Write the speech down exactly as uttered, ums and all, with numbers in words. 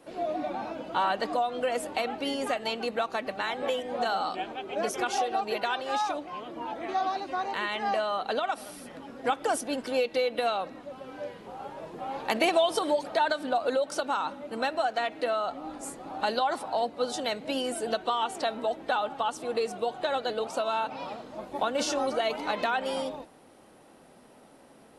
Uh, the Congress M Ps and the N D bloc are demanding the discussion on the Adani issue, and uh, a lot of ruckus being created. Uh, and they've also walked out of Lok Sabha. Remember that uh, a lot of opposition M Ps in the past have walked out, past few days, walked out of the Lok Sabha on issues like Adani.